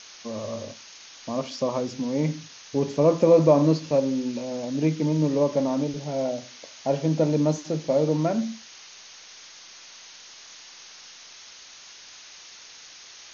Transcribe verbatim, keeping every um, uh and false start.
معرفش الصراحة اسمه ايه. واتفرجت برضه على النسخة الأمريكي منه اللي هو كان عاملها، عارف انت اللي مثل في ايرون مان؟